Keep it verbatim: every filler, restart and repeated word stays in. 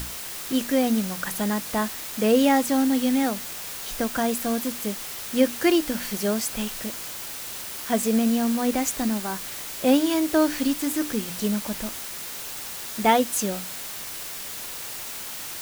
幾重にも重なったレイヤー状の夢を一階層ずつゆっくりと浮上していく。はじめに思い出したのは延々と降り続く雪のこと。大地を